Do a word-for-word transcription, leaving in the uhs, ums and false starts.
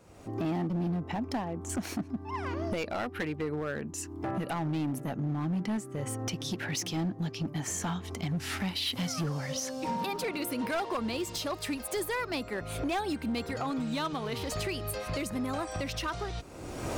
and aminopeptides. They are pretty big words. It all means that Mommy does this to keep her skin looking as soft and fresh as yours. Introducing Girl Gourmet's Chill Treats Dessert Maker. Now you can make your own yummalicious treats. There's vanilla, there's chocolate,